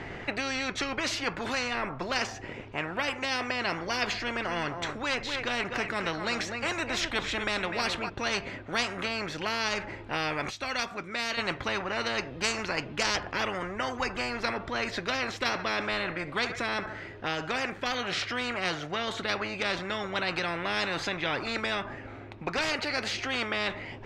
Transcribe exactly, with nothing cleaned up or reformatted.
Do YouTube, it's your boy, I'm Blessed, and right now, man, I'm live streaming on Twitch. Go ahead and click on the links in the description, man, to watch me play ranked games live. Uh, I'm start off with Madden and play with other games I got. I don't know what games I'm gonna play, so go ahead and stop by, man. It'll be a great time. Uh, go ahead and follow the stream as well, so that way you guys know when I get online. It'll send y'all an email. But go ahead and check out the stream, man.